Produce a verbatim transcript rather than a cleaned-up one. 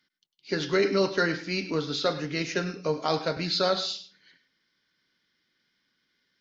His great military feat was the subjugation of Alcabisas.